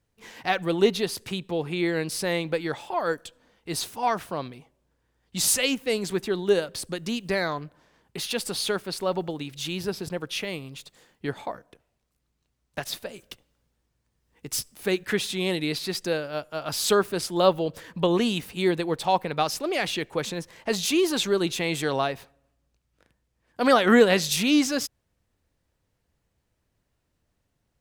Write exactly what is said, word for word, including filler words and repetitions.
at religious people here and saying, but your heart is far from me. You say things with your lips, but deep down, it's just a surface level belief. Jesus has never changed your heart. That's fake. It's fake Christianity. It's just a, a, a surface level belief here that we're talking about. So let me ask you a question. Has Jesus really changed your life? I mean, like, really, has Jesus